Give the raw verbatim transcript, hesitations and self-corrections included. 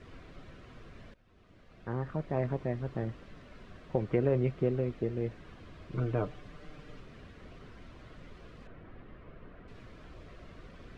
อ่าเข้าใจเข้าใจเข้าใจผมเก็ตเลยนี่เก็ตเลยเก็ตเลยมันแบบ